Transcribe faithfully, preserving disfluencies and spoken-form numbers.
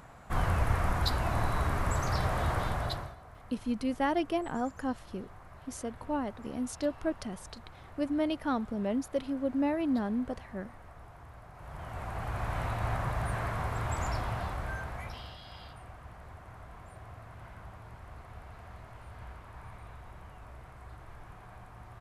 "If you do that again, I'll cuff you," he said quietly, and still protested, with many compliments, that he would marry none but her.